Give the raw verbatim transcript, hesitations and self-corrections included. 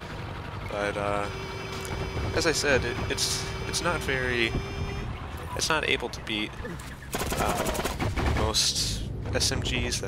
But uh, as I said, it, it's it's not very, it's not able to beat uh, most S M Gs that